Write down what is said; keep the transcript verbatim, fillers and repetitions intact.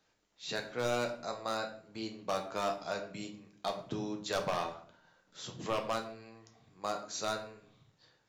Shakra Ahmad bin Bakar bin Abdul Jabbar Subraman Markasan